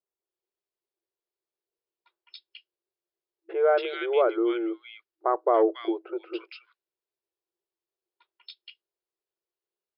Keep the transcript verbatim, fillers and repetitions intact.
Pirámìdì wà lórí pápá oko tútù.